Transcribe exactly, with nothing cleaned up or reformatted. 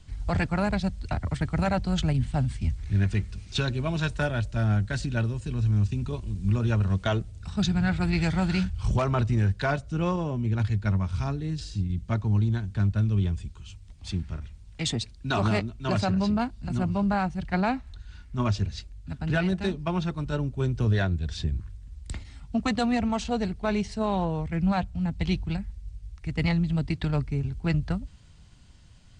Os recordar, a, os recordar a todos la infancia. En efecto. O sea que vamos a estar hasta casi las doce, doce menos cinco. Gloria Berrocal, José Manuel Rodríguez Rodri, Juan Martínez Castro, Miguel Ángel Carvajales y Paco Molina cantando villancicos, sin parar. Eso es. No, Coge no, no, no la zambomba, la no. zambomba, acércala. No va a ser así. Realmente vamos a contar un cuento de Andersen. Un cuento muy hermoso del cual hizo Renoir una película que tenía el mismo título que el cuento.